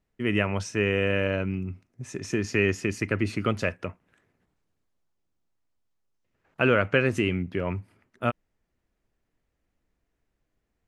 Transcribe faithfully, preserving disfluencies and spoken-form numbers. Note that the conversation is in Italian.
Vediamo se, se, se- se- se- se capisci il concetto. Allora, per esempio,